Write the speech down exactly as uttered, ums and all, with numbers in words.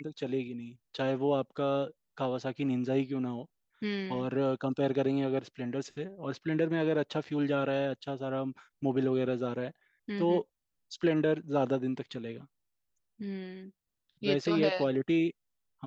तक चलेगी नहीं, चाहे वो आपका कावासाकी निंजा ही क्यों ना हो। हम्म। और कंपेयर करेंगे अगर स्प्लेंडर से, और स्प्लेंडर में अगर अच्छा फ्यूल जा रहा है, अच्छा सारा मोबिल वगैरह जा रहा है, हम्म तो हम्म स्प्लेंडर ज़्यादा दिन तक चलेगा। हम्म, ये वैसे तो ही है है। क्वालिटी।